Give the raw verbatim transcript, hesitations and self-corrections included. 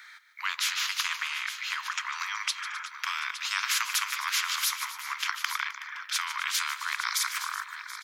which he can't be here with Williams, but he has shown some flashes of some number one type play. So it's a great asset for our